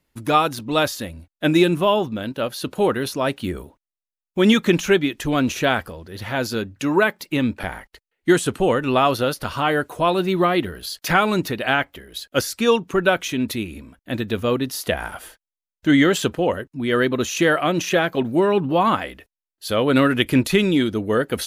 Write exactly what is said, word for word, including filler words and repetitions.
God's blessing and the involvement of supporters like you. When you contribute to Unshackled, it has a direct impact. Your support allows us to hire quality writers, talented actors, a skilled production team, and a devoted staff. Through your support, we are able to share Unshackled worldwide. So, in order to continue the work of